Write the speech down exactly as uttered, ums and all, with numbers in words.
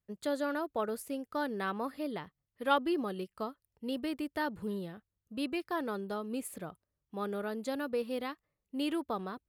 ପାଞ୍ଚଜଣ ପଡ଼ୋଶୀଙ୍କ ନାମ ହେଲା ରବି ମଲ୍ଲିକ, ନିବେଦିତା ଭୂଇଁଆ, ବିବେକାନନ୍ଦ ମିଶ୍ର, ମନୋରଞ୍ଜନ ବେହେରା, ନିରୁପମା